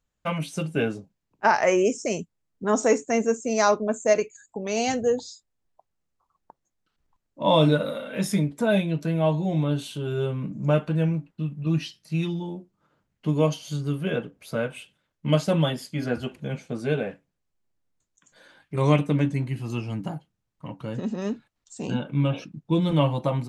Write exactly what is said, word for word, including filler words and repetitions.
Estamos de certeza. Ah, aí sim. Não sei se tens assim alguma série que recomendas. Olha, é assim, tenho, tenho algumas, hum, vai depender muito do, do estilo que tu gostes de ver, percebes? Mas também, se quiseres, o que podemos fazer é. Eu agora também tenho que ir fazer o jantar, ok? Uhum, sim. Eh, mas quando nós voltarmos